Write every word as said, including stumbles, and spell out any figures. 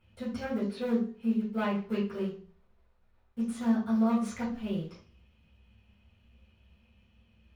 To tell the truth, he replied quickly, it's a, a love escapade.